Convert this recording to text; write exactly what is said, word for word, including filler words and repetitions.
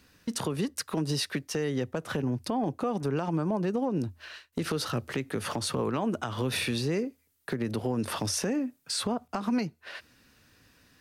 Trop vite qu'on discutait il n'y a pas très longtemps encore de l'armement des drones. Il faut se rappeler que François Hollande a refusé que les drones français soient armés.